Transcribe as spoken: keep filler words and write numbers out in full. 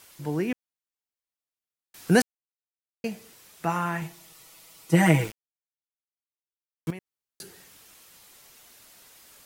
believer. And this is day by day. I mean,